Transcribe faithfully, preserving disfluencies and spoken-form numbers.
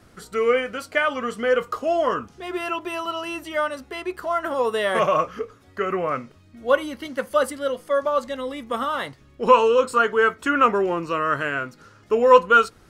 Stewie, this cat litter's made of corn. Maybe it'll be a little easier on his baby cornhole there. Good one. What do you think the fuzzy little furball's gonna leave behind? Well, it looks like we have two number ones on our hands. The world's best